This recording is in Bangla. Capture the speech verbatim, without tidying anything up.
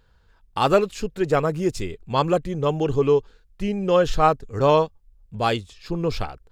আদালত সূত্রে জানা গিয়েছে, মামলাটির নম্বর হল তিন নয় সাত ঢ বাইশ শূন্য সাত